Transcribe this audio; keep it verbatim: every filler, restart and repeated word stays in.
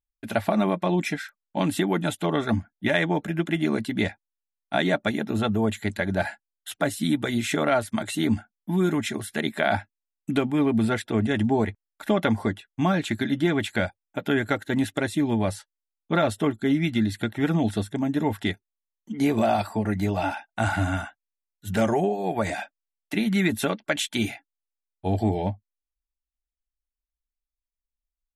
Митрофанова получишь. Он сегодня сторожем. Я его предупредил о тебе. А я поеду за дочкой тогда. Спасибо еще раз, Максим. Выручил старика. Да было бы за что, дядь Борь. Кто там хоть, мальчик или девочка? А то я как-то не спросил у вас. Раз только и виделись, как вернулся с командировки. Деваху родила. Ага. Здоровая. Три девятьсот почти. Ого.